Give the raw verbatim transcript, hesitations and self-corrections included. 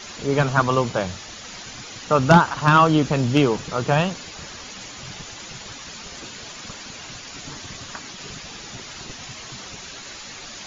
You can have a look there. So that how you can view, okay?